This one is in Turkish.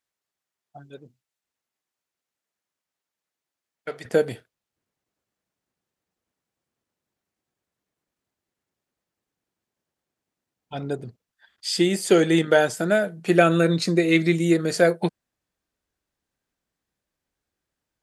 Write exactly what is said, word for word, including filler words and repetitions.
Anladım. Tabii, tabii. Anladım. Şeyi söyleyeyim ben sana, planların içinde evliliği mesela